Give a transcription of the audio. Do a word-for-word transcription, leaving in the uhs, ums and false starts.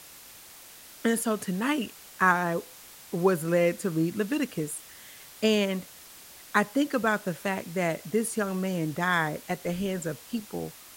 And so tonight I was led to read Leviticus. And I think about the fact that this young man died at the hands of people